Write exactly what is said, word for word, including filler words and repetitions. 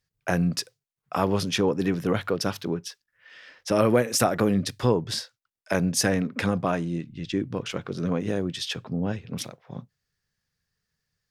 and I wasn't sure what they did with the records afterwards. So I went and started going into pubs and saying, can I buy your, your jukebox records? And they went, yeah, we just chuck them away. And I was like, what?